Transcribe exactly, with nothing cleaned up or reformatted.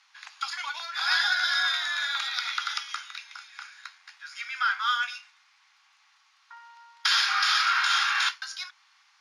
Just give me my money. Just give me my money.